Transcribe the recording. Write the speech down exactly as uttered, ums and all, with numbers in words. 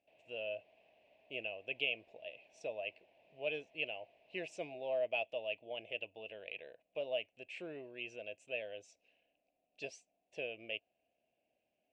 the, you know, the gameplay. So, like, what is, you know, here's some lore about the, like, one-hit obliterator. But, like, the true reason it's there is just to make